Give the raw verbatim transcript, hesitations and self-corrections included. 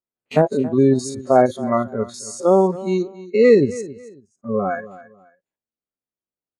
Captain Blue's surprised remark of, "So he is alive."